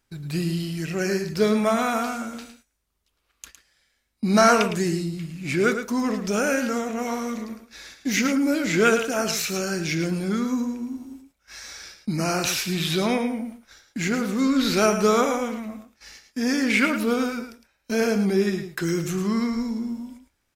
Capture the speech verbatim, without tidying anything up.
dirai demain. Mardi, je cours dès l'aurore, je me jette à ses genoux. Ma Susan, je vous adore et je veux aimer que vous.